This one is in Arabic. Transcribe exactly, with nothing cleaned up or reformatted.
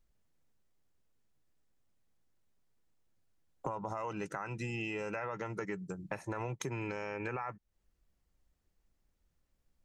طب هقول لك عندي لعبة جامدة جدا، احنا ممكن آه، نلعب.